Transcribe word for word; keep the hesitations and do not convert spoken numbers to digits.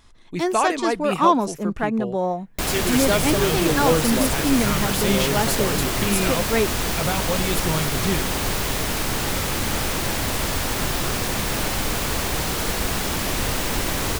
We and thought such it might as were be almost impregnable. And if anything else in his kingdom had been neglected, he stood great about what he is going to do.